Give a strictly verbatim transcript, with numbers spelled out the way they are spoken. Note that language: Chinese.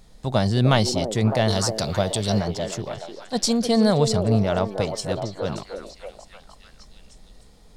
不管是卖血捐肝还是赶快救下南极去玩。那今天呢，我想跟你聊聊北极的部分哦。